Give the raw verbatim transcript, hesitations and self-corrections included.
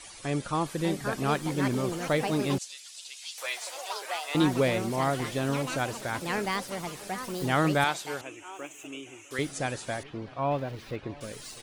I am confident that not even the most trifling incident takes place in any way mar the general satisfaction. And our ambassador has expressed to me, and our ambassador has expressed to me his great satisfaction with all that has taken place.